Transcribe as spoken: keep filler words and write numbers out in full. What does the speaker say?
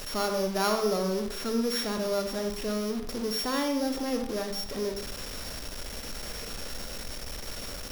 Father, thou alone, from the shadow of thy throne to the sighing of my breast and its